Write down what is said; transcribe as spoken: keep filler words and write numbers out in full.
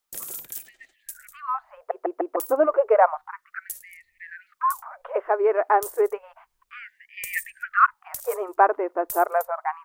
Y por todo lo que queramos, prácticamente es una misma, porque Javier Anzuetegui es agricultor, que es quien imparte estas charlas organizadas.